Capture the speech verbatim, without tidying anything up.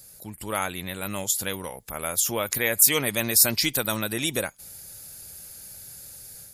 culturali nella nostra Europa. La sua creazione venne sancita da una delibera